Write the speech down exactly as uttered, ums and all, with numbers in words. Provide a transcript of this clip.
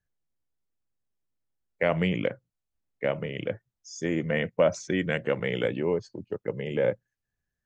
Camila, Camila. Sí, me fascina Camila. Yo escucho a Camila